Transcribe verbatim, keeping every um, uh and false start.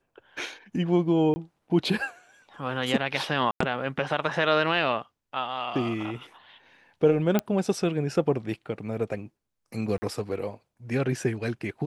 Y fue como, pucha, Bueno, ¿y ahora qué hacemos? ¿Ahora empezar de cero de nuevo? Ah, sí. Pero al menos como eso se organiza por Discord, no era tan engorroso, pero dio risa igual que